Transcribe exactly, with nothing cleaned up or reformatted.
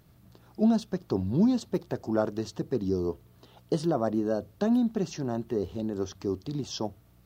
Un aspecto muy espectacular de este periodo es la variedad tan impresionante de géneros que utilizó.